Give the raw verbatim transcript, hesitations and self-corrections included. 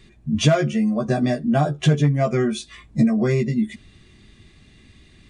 judging. What that meant, not judging others in a way that you can